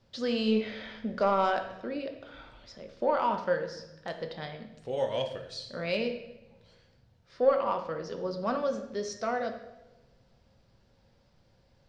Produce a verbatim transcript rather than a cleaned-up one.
actually got three, say four offers at the time. Four offers. Right? Four offers. It was one was this startup